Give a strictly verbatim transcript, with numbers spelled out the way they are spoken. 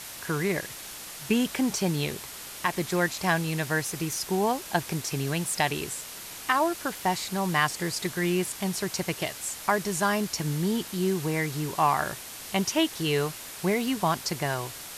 career. Be continued at the Georgetown University School of Continuing Studies. Our professional master's degrees and certificates are designed to meet you where you are and take you where you want to go.